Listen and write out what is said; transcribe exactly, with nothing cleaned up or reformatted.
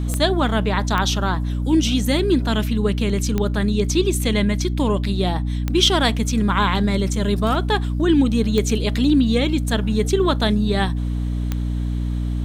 والرابعة عشرة أنجز من طرف الوكالة الوطنية للسلامة الطرقية بشراكة مع عمالة الرباط والمديرية الإقليمية للتربية الوطنية